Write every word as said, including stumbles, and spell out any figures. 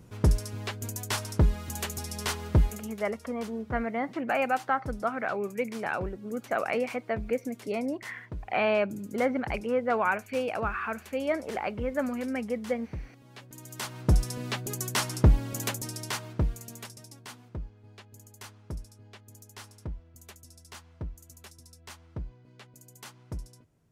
جاهزة. لكن التمرينات الباقية بقى بتاعة الظهر او الرجل او الجلوتس او اي حتة في جسمك يعني آه لازم اجهزة وعرفية او حرفيا الاجهزة مهمة جدا.